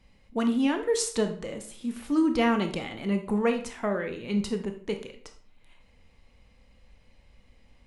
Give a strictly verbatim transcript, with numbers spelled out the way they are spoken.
When he understood this, he flew down again in a great hurry into the thicket.